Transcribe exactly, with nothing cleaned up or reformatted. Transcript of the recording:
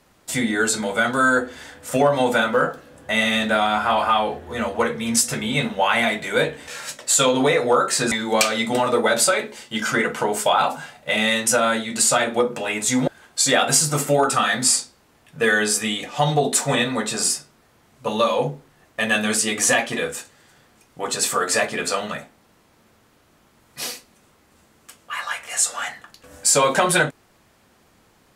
few years in Movember for Movember, and uh, how, how, you know, what it means to me and why I do it. So the way it works is you, uh, you go onto their website, you create a profile, and uh, you decide what blades you want. So yeah, this is the four times. There's the Humble Twin, which is below, and then there's the Executive, which is for executives only. I like this one. So it comes in a